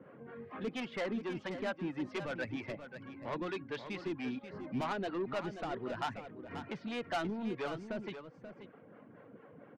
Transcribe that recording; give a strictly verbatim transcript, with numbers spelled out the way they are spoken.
लेकिन शहरी जनसंख्या तेजी से बढ़ रही है। भौगोलिक दृष्टि से भी महानगरों का विस्तार हो रहा है, इसलिए कानून व्यवस्था से